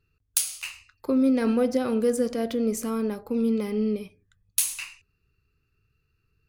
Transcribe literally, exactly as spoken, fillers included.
Kumi na moja ongeza tatu ni sawa na kumi na nne.